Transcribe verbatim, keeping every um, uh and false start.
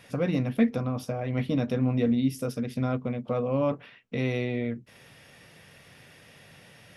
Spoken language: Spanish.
A ver, y en efecto, ¿no? O sea, imagínate el mundialista seleccionado con Ecuador, eh,